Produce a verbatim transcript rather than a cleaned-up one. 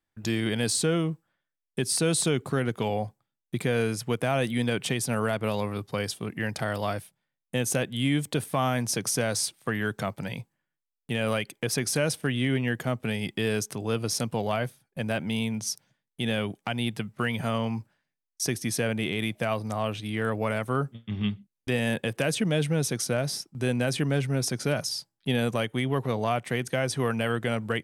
do. And it's so, it's so, so critical because without it, you end up chasing a rabbit all over the place for your entire life. And it's that you've defined success for your company. You know, like if success for you and your company is to live a simple life, and that means, you know, I need to bring home sixty, seventy, eighty thousand dollars a year or whatever, mm-hmm. then if that's your measurement of success, then that's your measurement of success. You know, like we work with a lot of trades guys who are never going to break